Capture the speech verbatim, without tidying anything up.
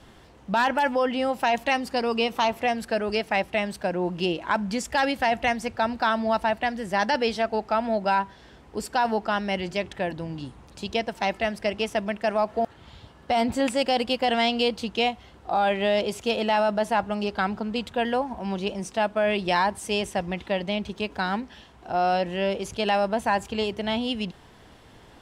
बार बार बोल रही हूँ, फाइव टाइम्स करोगे, फाइव टाइम्स करोगे, फाइव टाइम्स करोगे। अब जिसका भी फाइव टाइम से कम काम हुआ, फाइव टाइम से ज़्यादा बेशक वो कम होगा, उसका वो काम मैं रिजेक्ट कर दूँगी, ठीक है। तो फाइव टाइम्स करके सबमिट करवाओ, पेंसिल से करके करवाएंगे, ठीक है। और इसके अलावा बस आप लोग ये काम कंप्लीट कर लो और मुझे इंस्टा पर याद से सबमिट कर दें, ठीक है, काम। और इसके अलावा बस आज के लिए इतना ही।